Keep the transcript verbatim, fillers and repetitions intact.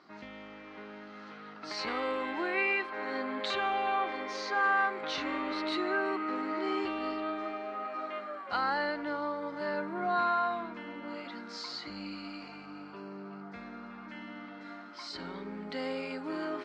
So we've been told, and some choose to believe it. I know they're wrong, wait and see. Someday we'll